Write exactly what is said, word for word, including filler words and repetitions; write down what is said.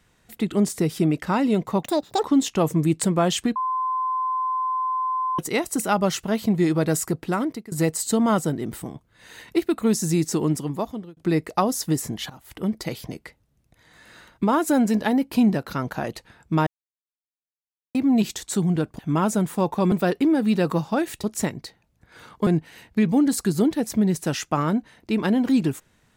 beschäftigt uns der Chemikaliencocktail Kunststoffen wie zum Beispiel. Als erstes aber sprechen wir über das geplante Gesetz zur Masernimpfung. Ich begrüße Sie zu unserem Wochenrückblick aus Wissenschaft und Technik. Masern sind eine Kinderkrankheit. Eben nicht zu hundert Prozent Masern vorkommen, weil immer wieder gehäuft Prozent. Und will Bundesgesundheitsminister Spahn dem einen Riegel